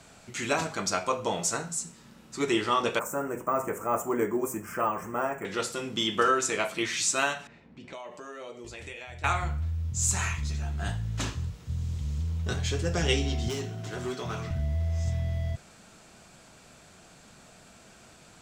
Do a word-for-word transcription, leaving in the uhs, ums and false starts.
Populaire comme ça n'a pas de bon sens. Tu vois, t'es le genre de personne là, qui pense que François Legault c'est du changement, que Justin Bieber c'est rafraîchissant, puis qu'Harper a nos intérêts à cœur. Sacrément. Achète l'appareil, les billets, là. J'en veux ton argent.